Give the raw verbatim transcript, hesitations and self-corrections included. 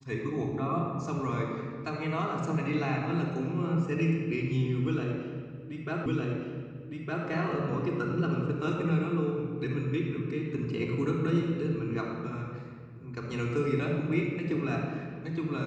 thị của khu vực đó. Xong rồi tao nghe nói là sau này đi làm á là cũng ờ, sẽ đi thực địa nhiều, với lại đi báo với lại đi báo cáo ở mỗi cái tỉnh là mình phải tới cái nơi đó luôn để mình biết được cái tình trạng khu đất đó, để mình gặp ờ, gặp nhà đầu tư gì đó không biết. Nói chung là nói chung là